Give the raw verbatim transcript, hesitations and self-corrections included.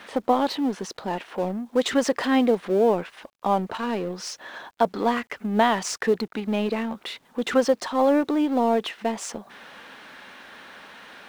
the bottom of this platform, which was a kind of wharf on piles, a black mass could be made out, which was a tolerably large vessel.